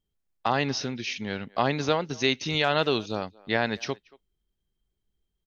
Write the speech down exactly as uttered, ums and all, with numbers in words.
Aynısını düşünüyorum. Aynı zamanda zeytinyağına da uzağım. Yani çok